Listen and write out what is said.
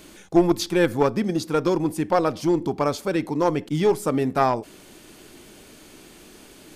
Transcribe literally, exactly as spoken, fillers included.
Como descreve o administrador municipal adjunto para a esfera econômica e orçamental.